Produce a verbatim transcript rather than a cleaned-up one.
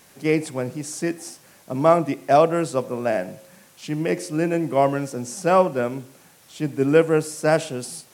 gates when he sits among the elders of the land. She makes linen garments and sells them. She delivers sashes